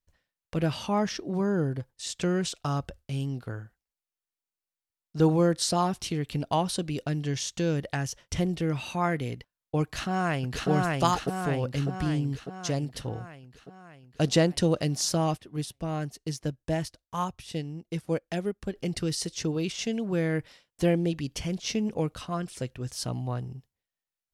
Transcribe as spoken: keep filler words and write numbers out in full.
but a harsh word stirs up anger. The word soft here can also be understood as tender-hearted or kind, kind or thoughtful kind, and kind, being kind, gentle. Kind, kind, a gentle and soft response is the best option if we're ever put into a situation where there may be tension or conflict with someone.